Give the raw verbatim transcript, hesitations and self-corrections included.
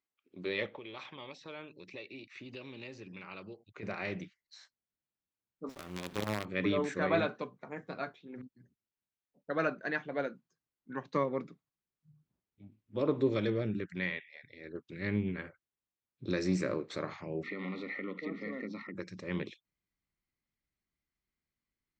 بياكل لحمة مثلا وتلاقي في دم نازل من على بقه كده عادي. طب فالموضوع غريب ولو شوية. كبلد، طب عرفنا الأكل كبلد أنهي أحلى بلد رحتها برضو؟ برضه غالبا لبنان، يعني لبنان لذيذة أوي بصراحة، وفيها مناظر حلوة كتير، فيها كذا حاجة تتعمل.